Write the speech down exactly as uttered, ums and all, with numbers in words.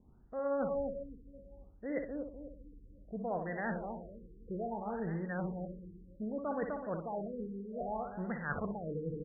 เออนี่กูบอกเลยนะกูว่าน้อยอย่างนี้นะมึงไม่ต้องไปต้องสนใจนี่มึงไปหาคนใหม่เลย